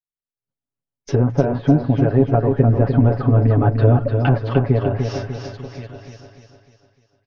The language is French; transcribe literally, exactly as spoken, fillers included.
Ces installations sont gérées par l'Organisation d'astronomie amateur AstroQueyras.